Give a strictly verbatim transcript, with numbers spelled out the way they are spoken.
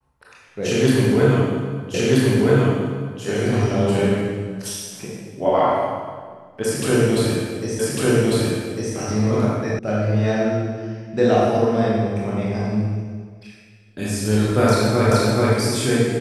Check es muy bueno. Check es muy bueno. Check es muy bueno. Check. Que, wow. Es que Check, no sé. Es que Check, no sé. está haciendo tan, de- tan genial de la forma en la que manejan. Es verdad, es verdad, es verdad que ese Check